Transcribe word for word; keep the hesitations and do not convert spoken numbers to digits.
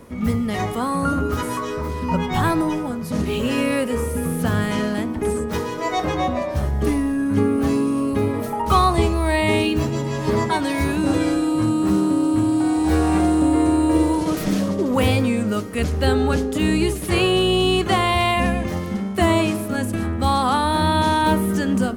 Midnight falls upon the ones who hear the silence. Through falling rain on the roof. When you look at them, what do you see there? Faceless, lost into